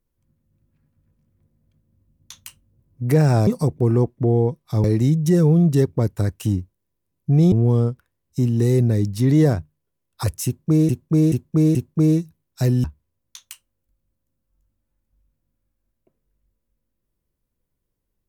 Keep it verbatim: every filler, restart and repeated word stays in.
Gààrí ní ọ̀pọ̀lọpọ̀ àwọn ẹ̀rí jẹ́ oúnjẹ pàtàkì ní àwọn ilẹ̀ Nàìjíríà àti pé pé pé pé a lè